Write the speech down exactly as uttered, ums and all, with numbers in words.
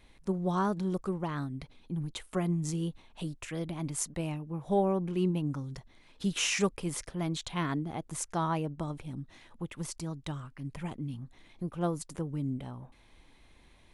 the wild look around, in which frenzy, hatred, and despair were horribly mingled. He shook his clenched hand at the sky above him, which was still dark and threatening, and closed the window.